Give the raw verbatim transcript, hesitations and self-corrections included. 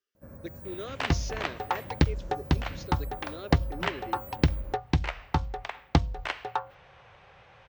The Kpunavi Senate advocates for the interest of the Kpunavi community